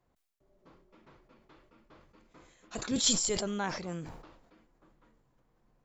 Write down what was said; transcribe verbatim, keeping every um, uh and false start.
отключить все это нахрен